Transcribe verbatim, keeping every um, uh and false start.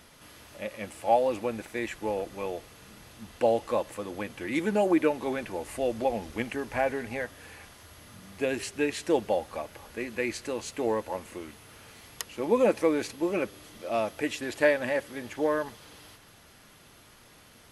And, and fall is when the fish will, will bulk up for the winter. Even though we don't go into a full-blown winter pattern here, they, they still bulk up. They, they still store up on food. So we're going to throw this, we're going to uh, pitch this ten and a half inch worm